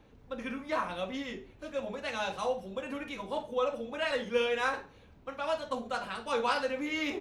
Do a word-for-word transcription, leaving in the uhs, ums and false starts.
มันคือทุกอย่างอะพี่ถ้าเกิดผมไม่แต่งงานกับเขาผมไม่ได้ธุรกิจของครอบครัวแล้วผมไม่ได้อะไรอีกเลยนะมันแปลว่าจะถูกตัดหางปล่อยวัดเลยนะพี่